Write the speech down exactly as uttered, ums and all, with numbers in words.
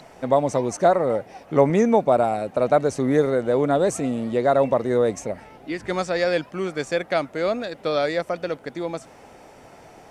Vamos a buscar lo mismo para tratar de subir de una vez sin llegar a un partido extra. Y es que más allá del plus de ser campeón, todavía falta el objetivo más